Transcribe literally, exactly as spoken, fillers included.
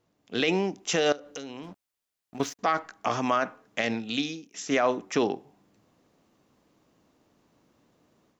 Ling Cher Eng, Mustaq Ahmad, and Lee Siew Choh.